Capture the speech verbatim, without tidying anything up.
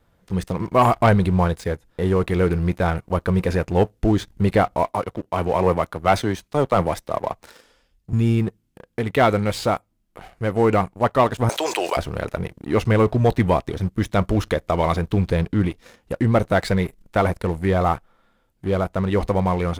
mistä mä aiemminkin mainitsin, että ei oikein löytynyt mitään, vaikka mikä sieltä loppuisi, mikä a- a- joku aivoalue vaikka väsyisi tai jotain vastaavaa. Niin, eli käytännössä me voidaan, vaikka alkaisi vähän tuntua väsyneeltä, niin jos meillä on joku motivaatio, niin pystytään puskemaan tavallaan sen tunteen yli. Ja ymmärtääkseni tällä hetkellä on vielä, vielä tämmöinen johtava malli on